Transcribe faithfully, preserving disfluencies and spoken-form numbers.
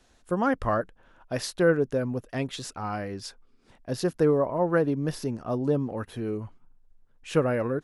For my part, I stared at them with anxious eyes, as if they were already missing a limb or two. Should I alert